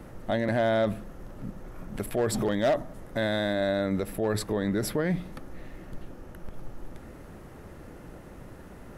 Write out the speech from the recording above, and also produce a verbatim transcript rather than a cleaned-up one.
I'm going to have the force going up and the force going this way.